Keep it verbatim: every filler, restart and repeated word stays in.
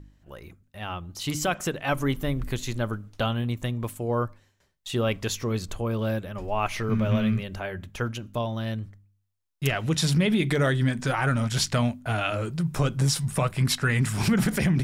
Um, she sucks at everything because she's never done anything before. She like destroys a toilet and a washer mm-hmm. by letting the entire detergent fall in. Yeah, which is maybe a good argument to, I don't know, just don't uh, put this fucking strange woman with him